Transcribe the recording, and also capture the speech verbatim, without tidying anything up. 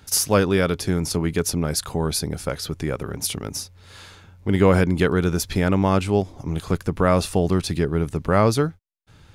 slightly out of tune so we get some nice chorusing effects with the other instruments. I'm going to go ahead and get rid of this piano module. I'm going to click the Browse folder to get rid of the browser.